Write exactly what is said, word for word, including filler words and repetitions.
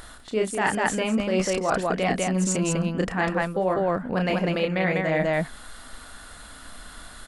She had sat in the same place to watch the dancing and singing the time before, when they had made merry there.